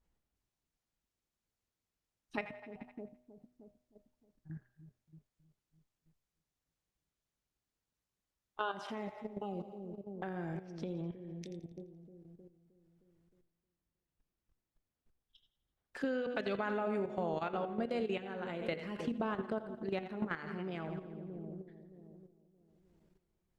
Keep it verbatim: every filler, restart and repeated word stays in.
ใครอ่าใช่ใช่อ่าจริงคือปัจจุบันเราอยู่หอเราไม่ได้เลี้ยงอะไรแต่ถ้าที่บ้านก็เลี้ยงทั้งหมาทั้งแมว